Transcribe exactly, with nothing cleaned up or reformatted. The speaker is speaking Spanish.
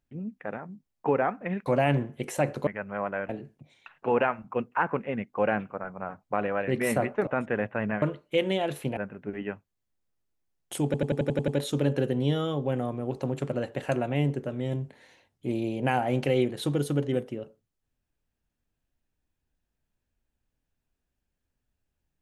¿Mm? Caram. ¿Coram? ¿Es el Corán, exacto. Mega nueva, la verdad. Corán, Coram, con A, con N, Corán, Corán, Corán. Vale, vale. Bien, viste exacto. bastante esta dinámica Con N al final. entre tú y yo. Súper, súper, súper entretenido. Bueno, me gusta mucho para despejar la mente también. Y nada, increíble, súper, súper divertido.